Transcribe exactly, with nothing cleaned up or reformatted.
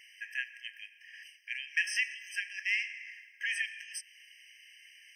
Alors merci pour vous abonner, plus une pouce.